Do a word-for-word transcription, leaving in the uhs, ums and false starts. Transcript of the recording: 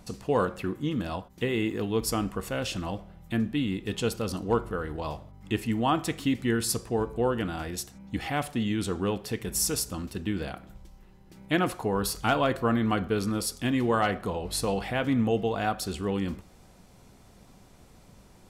support through email, A, it looks unprofessional, and B, it just doesn't work very well. If you want to keep your support organized, you have to use a real ticket system to do that. And of course, I like running my business anywhere I go, so having mobile apps is really important.